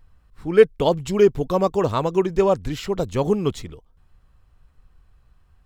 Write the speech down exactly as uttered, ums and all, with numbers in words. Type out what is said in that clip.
ফুলের টব জুড়ে পোকামাকড় হামাগুড়ি দেওয়ার দৃশ্যটা জঘন্য ছিল।